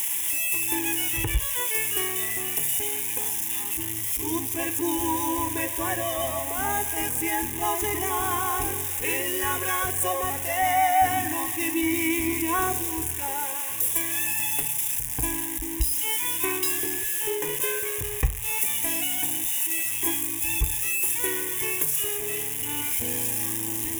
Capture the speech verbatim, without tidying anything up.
Tu perfume, tu aroma te siento llegar, el abrazo materno que vine a buscar.